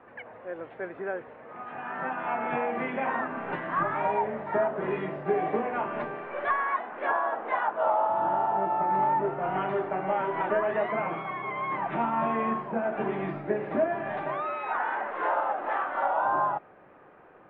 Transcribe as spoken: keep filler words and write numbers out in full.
Felicidades. A esa tristeza.